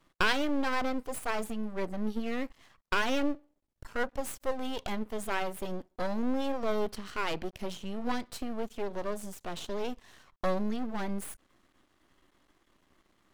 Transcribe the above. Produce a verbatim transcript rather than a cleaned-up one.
I am not emphasizing rhythm here. I am purposefully emphasizing only low to high because you want to, with your littles especially, only ones